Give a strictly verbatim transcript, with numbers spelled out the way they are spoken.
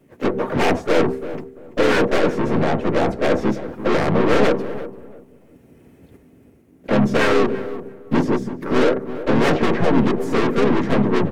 the cost of oil prices and natural gas prices around the world. And so this is clear. Unless you're trying to get safer, you're trying to